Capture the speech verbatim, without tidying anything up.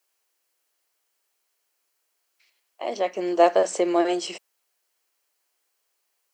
É, já que não dá pra ser mãe de